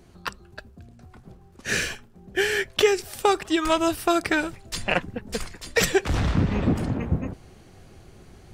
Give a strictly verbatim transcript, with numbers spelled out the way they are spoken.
Get fucked, you motherfucker!